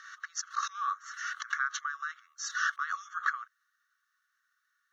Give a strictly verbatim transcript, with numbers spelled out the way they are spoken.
a piece of cloth to patch my leggings, my overcoat.